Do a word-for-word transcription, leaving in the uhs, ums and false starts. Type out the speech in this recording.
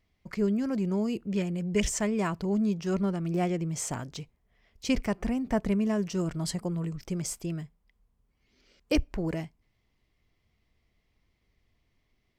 che ognuno di noi viene bersagliato ogni giorno da migliaia di messaggi, circa trentatremila al giorno secondo le ultime stime. Eppure,